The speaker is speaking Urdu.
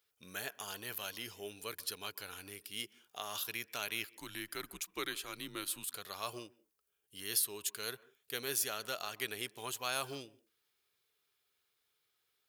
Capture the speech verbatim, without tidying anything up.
میں آنے والی ہوم ورک جمع کرانے کی آخری تاریخ کو لے کر کچھ پریشانی محسوس کر رہا ہوں، یہ سوچ کر کہ میں زیادہ آگے نہیں پہنچ پایا ہوں۔